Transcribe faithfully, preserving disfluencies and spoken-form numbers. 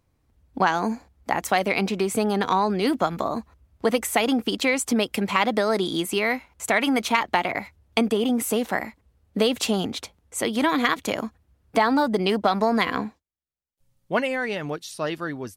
Well, that's why they're introducing an all-new Bumble, with exciting features to make compatibility easier, starting the chat better, and dating safer. They've changed, so you don't have to. Download the new Bumble now. One area in which slavery was